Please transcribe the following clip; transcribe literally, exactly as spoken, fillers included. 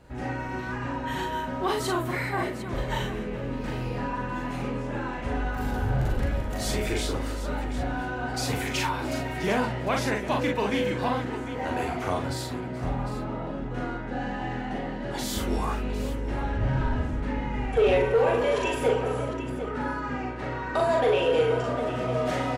Watch over her. Save yourself. Save your child. Yeah? Why should I fucking believe you, huh? I made a promise. I swore. Clear four fifty-six. Eliminated.